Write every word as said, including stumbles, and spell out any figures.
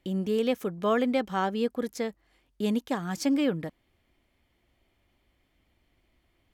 ഇന്ത്യയിലെ ഫുട്ബോളിൻറെ ഭാവിയെക്കുറിച്ച് എനിക്ക് ആശങ്കയുണ്ട്.